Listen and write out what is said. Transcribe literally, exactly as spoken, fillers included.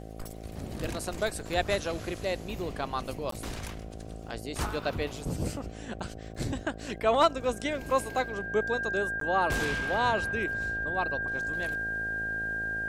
Теперь на сэндбэксах. И опять же укрепляет мидл команда Ghost. А здесь идет опять же... Команда Ghost Gaming просто так уже Б-плент отдает дважды. Дважды. Ну, Вардал пока что двумя...